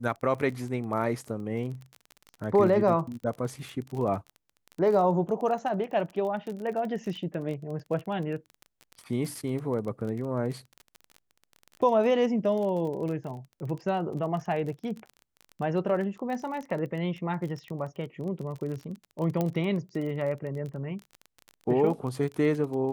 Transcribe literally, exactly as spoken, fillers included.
da própria Disney mais também. Pô, Acredito legal. que dá pra assistir por lá. Legal, eu vou procurar saber, cara, porque eu acho legal de assistir também. É um esporte maneiro. Sim, sim, pô, é bacana demais. Pô, mas beleza então, ô, ô Luizão. Eu vou precisar dar uma saída aqui, mas outra hora a gente conversa mais, cara. Dependendo, a gente marca de assistir um basquete junto, alguma coisa assim. Ou então um tênis, pra você já ir aprendendo também. Pô, Fechou? com certeza, eu vou,